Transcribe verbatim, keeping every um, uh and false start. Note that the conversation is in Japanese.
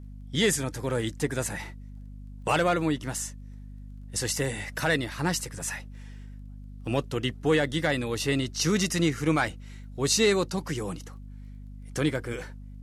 イエスのところへ行ってください。我々も行きます。そして彼に話してください。もっと律法や議会の教えに忠実に振る舞い、教えを説くようにと。とにかく